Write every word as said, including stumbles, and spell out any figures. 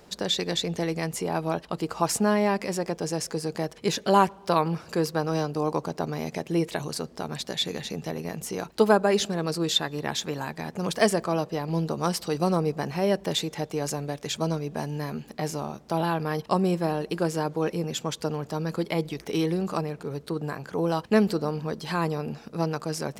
mesterséges intelligenciával, akik használják ezeket az eszközöket, és láttam közben olyan dolgokat, amelyeket létrehozott a mesterséges intelligencia. Továbbá ismerem az újságírás világát. Na most ezek alapján mondom azt, hogy van, amiben helyettesítheti az embert, és van, amiben nem. Ez a találmány, amivel igazából én is most tanultam meg, hogy együtt élünk, anélkül, hogy tudnánk róla. Nem tudom, hogy hányan vannak azzal